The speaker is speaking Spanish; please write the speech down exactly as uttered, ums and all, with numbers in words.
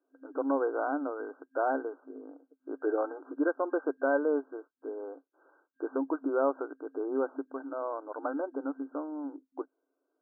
entorno vegano, de vegetales, y, y, pero ni siquiera son vegetales este que son cultivados, que te digo así, pues no, normalmente, ¿no? Si son